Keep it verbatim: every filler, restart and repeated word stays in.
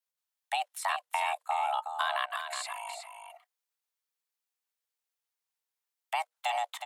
Pizza puukolla ananakseen. Pettynyt